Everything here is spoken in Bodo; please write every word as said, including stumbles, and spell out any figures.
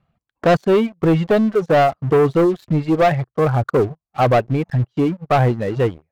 गासै ब्रैजिदाइन रोजा द'जौ स्निजिबा हेक्टर हाखौ आबादनि थांखियै बाहायनाय जायो।